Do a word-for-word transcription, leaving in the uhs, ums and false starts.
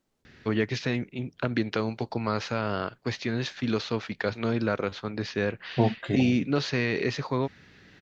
o ya que está in- in- ambientado un poco más a cuestiones filosóficas, ¿no? Y la razón de ser. Ok. Y no sé, ese juego